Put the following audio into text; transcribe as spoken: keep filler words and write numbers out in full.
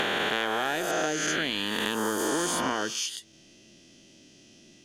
arrived by train and were marched.